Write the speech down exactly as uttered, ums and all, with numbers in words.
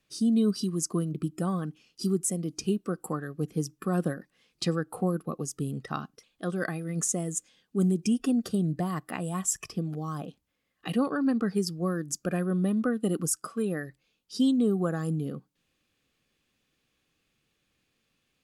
he knew he was going to be gone, he would send a tape recorder with his brother to record what was being taught. Elder Eyring says, "When the deacon came back, I asked him why. I don't remember his words, but I remember that it was clear he knew what I knew.